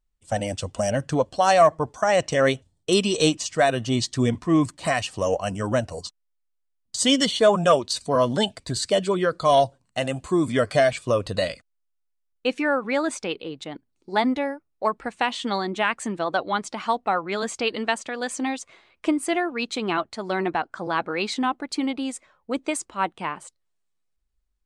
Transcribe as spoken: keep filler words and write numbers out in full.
financial planner to apply our proprietary eighty-eight strategies to improve cash flow on your rentals. See the show notes for a link to schedule your call and improve your cash flow today. If you're a real estate agent, lender, or professional in Jacksonville that wants to help our real estate investor listeners, consider reaching out to learn about collaboration opportunities with this podcast.